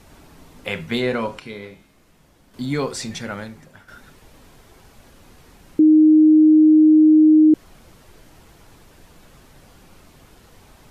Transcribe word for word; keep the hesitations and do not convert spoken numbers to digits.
È vero che io sinceramente...